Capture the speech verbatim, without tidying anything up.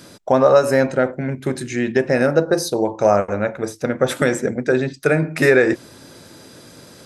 Quando elas entram com o intuito de, dependendo da pessoa, claro, né? Que você também pode conhecer muita gente tranqueira aí.